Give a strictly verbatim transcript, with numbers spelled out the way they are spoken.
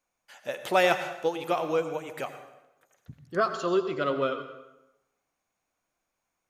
uh, player, but you've got to work with what you've got. You've absolutely got to work